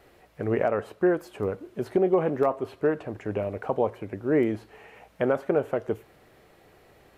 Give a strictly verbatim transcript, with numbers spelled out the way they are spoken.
and we add our spirits to it, it's going to go ahead and drop the spirit temperature down a couple extra degrees, and that's going to affect the